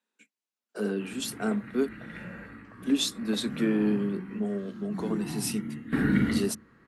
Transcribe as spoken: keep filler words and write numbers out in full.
Heu, juste un peu plus de ce que mon mon corps nécessite. J'ess